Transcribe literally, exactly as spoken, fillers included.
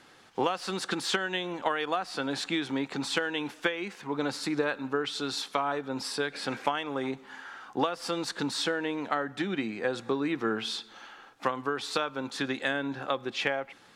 Lessons concerning, or a lesson, excuse me, concerning faith. We're going to see that in verses five and six. And finally, lessons concerning our duty as believers from verse seven to the end of the chapter.